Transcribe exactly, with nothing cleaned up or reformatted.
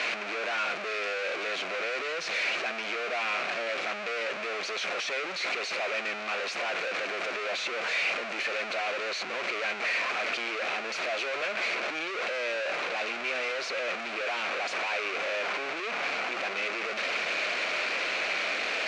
millora de les voreres, la millora eh, també dels escocells que es troben en mal estat de deterioració en diferents arbres, no?, que hi ha aquí en aquesta zona, i eh, la línia és eh, millorar l'espai eh, públic i també, evidentment,